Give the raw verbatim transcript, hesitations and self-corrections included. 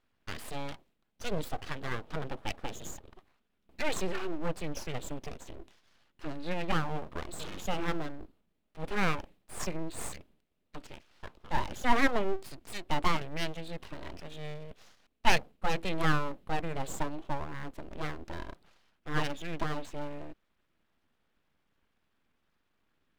哪些，就你所看到他们的回馈是什么？因为其实他们会进去的书进行，可能因为药物关系，所以他们不太清醒。OK， 对，所以他们只记得在里面就是可能就是被规定要规律的生活啊，怎么样的，然后也是遇到一些。